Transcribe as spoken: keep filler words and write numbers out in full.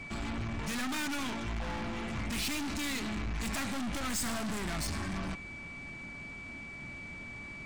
de la mano de gente que está con todas esas banderas.